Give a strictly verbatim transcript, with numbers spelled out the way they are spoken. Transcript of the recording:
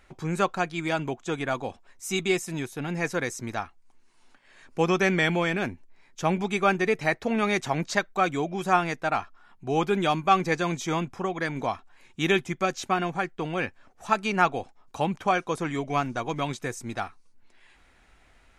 분석하기 위한 목적이라고 씨비에스 뉴스는 해설했습니다. 보도된 메모에는 정부기관들이 대통령의 정책과 요구사항에 따라 모든 연방재정 지원 프로그램과 이를 뒷받침하는 활동을 확인하고 검토할 것을 요구한다고 명시됐습니다.